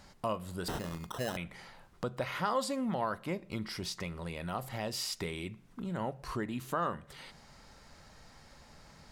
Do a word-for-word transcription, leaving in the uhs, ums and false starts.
of the same coin. But the housing market, interestingly enough, has stayed, you know, pretty firm.